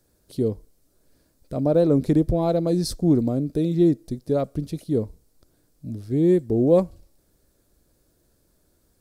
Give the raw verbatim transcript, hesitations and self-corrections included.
Aqui, ó. Tá amarelão. Eu queria ir pra uma área mais escura, mas não tem jeito. Tem que tirar a print aqui, ó. Vamos ver. Boa.